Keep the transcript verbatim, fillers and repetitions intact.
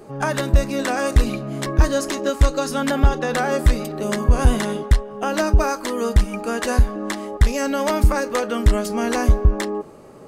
I don't take it lightly. I just keep the focus on the mouth that I feed. Don't worry. I like Bakuro King Kaja. Me I know one fight, but don't cross my line.